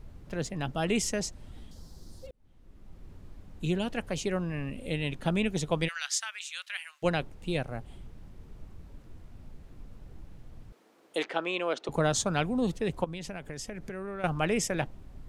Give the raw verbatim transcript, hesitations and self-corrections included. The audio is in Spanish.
otras en las malezas, y las otras cayeron en, en el camino que se comieron las aves y otras en buena tierra. El camino es tu corazón. Algunos de ustedes comienzan a crecer, pero luego las malezas, las